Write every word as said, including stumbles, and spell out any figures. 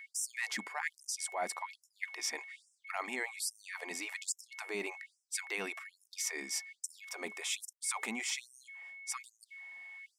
that you practice is why it's called practice, and what I'm hearing you say, Evan, is even just cultivating some daily practices to make this shift. So can you share something